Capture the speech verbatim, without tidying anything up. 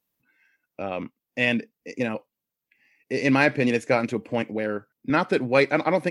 Um, and, you know, in my opinion, it's gotten to a point where not that white, I don't think